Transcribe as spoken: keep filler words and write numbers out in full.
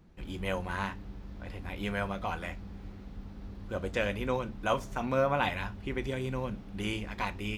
เดี๋ยวอีเมลมาไปถึงไหนอีเมลมาก่อนเลยเผื่อไปเจอที่นู่นแล้วซัมเมอร์เมื่อไหร่นะพี่ไปเที่ยวที่นู่นดีอากาศดี